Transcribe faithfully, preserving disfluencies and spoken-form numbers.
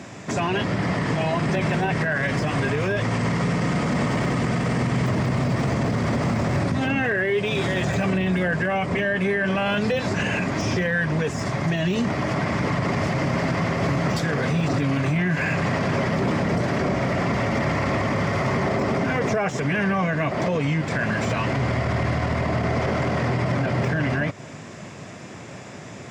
It's on it, so I'm thinking that car had something to do with it. Alrighty, guys, coming into our drop yard here in London, shared with many. Not sure what he's doing here. I don't trust them. You never know if they're going to pull a U-turn or something.